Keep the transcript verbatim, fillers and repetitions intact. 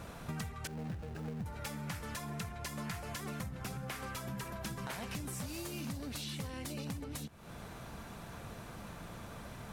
I can see you shining.